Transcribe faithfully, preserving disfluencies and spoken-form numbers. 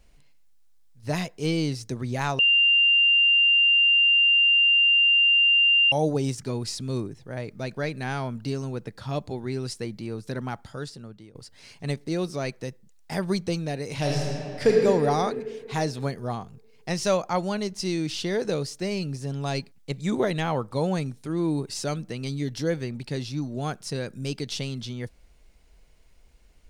that is the reality. Always go smooth, right? Like right now I'm dealing with a couple real estate deals that are my personal deals, and it feels like that everything that it has could go wrong has went wrong. And so I wanted to share those things. And like, if you right now are going through something and you're driven because you want to make a change in your